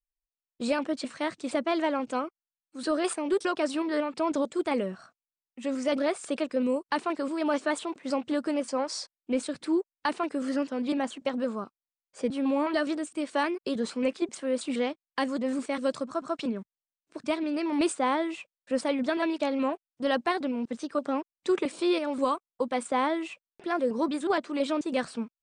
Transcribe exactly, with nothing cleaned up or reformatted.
J'ai un petit frère qui s'appelle Valentin. Vous aurez sans doute l'occasion de l'entendre tout à l'heure. Je vous adresse ces quelques mots afin que vous et moi fassions plus ample connaissance, mais surtout, afin que vous entendiez ma superbe voix. C'est du moins l'avis de Stéphane et de son équipe sur le sujet, à vous de vous faire votre propre opinion. Pour terminer mon message, je salue bien amicalement, de la part de mon petit copain, toutes les filles et envoie, au passage, plein de gros bisous à tous les gentils garçons.